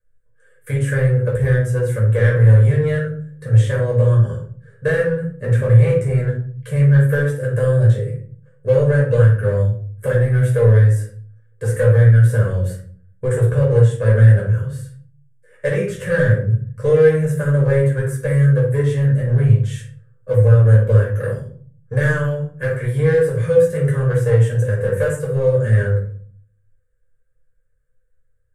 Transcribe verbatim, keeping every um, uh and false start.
featuring appearances from Gabrielle Union to Michelle Obama. Then, in twenty eighteen, came her first anthology, Well-Read Black Girl, Finding Our Stories, Discovering Ourselves, which was published by Random House. At each turn, Chloe has found a way to expand the vision and reach of Well-Read Black Girl. Now, after years of hosting conversations at their festival and